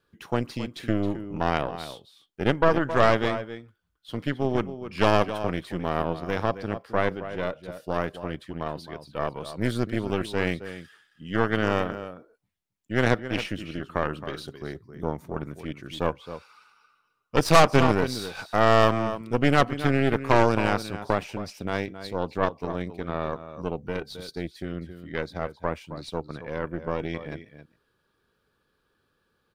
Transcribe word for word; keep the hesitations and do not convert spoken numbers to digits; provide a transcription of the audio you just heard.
twenty-two miles. They didn't bother driving. Some people would jog twenty-two miles. They hopped in a private jet to fly twenty-two miles to get to Davos. And these are the people that are saying, you're going to you're gonna have issues with your cars, basically, going forward in the future. So let's hop into this. Um, there'll be an opportunity to call in and ask some questions tonight, so I'll drop the link in a little bit, so stay tuned. If you guys have questions, it's open to everybody. And